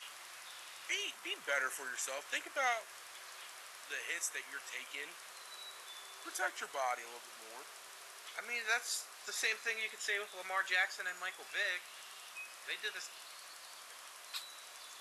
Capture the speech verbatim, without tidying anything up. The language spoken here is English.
Be, be better for yourself. Think about the hits that you're taking. Protect your body a little bit more. I mean, that's the same thing you could say with Lamar Jackson and Michael Vick. They did this.